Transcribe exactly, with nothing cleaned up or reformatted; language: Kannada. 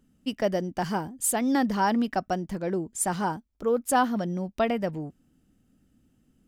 ವೈದಿಕದಂತಹ ಸಣ್ಣ ಧಾರ್ಮಿಕ ಪಂಥಗಳು ಸಹ ಪ್ರೋತ್ಸಾಹವನ್ನು ಪಡೆದವು.